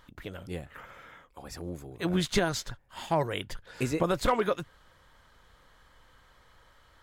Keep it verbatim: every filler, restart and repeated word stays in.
you know. Yeah. Oh, it's awful. It was just horrid. Is it? By the time we got the